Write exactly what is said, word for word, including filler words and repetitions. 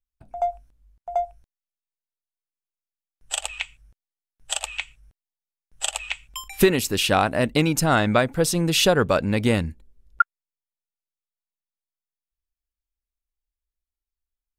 Finish the shot at any time by pressing the shutter button again.